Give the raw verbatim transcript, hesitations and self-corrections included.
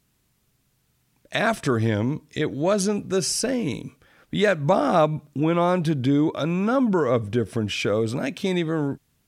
After him, it wasn't the same. Yet Bob went on to do a number of different shows, and I can't even